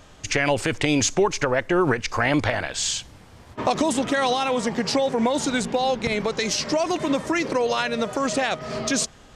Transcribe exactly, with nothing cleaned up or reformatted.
Channel fifteen Sports Director Rich Krampanis. Uh, Coastal Carolina was in control for most of this ball game, but they struggled from the free throw line in the first half. Just